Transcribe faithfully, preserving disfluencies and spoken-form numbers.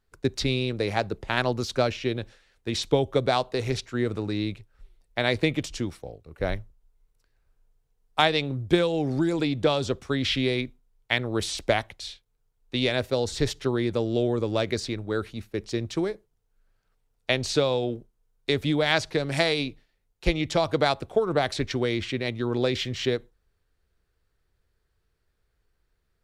the team. They had the panel discussion. They spoke about the history of the league. And I think it's twofold, okay? I think Bill really does appreciate and respect the N F L's history, the lore, the legacy, and where he fits into it. And so if you ask him, hey, can you talk about the quarterback situation and your relationship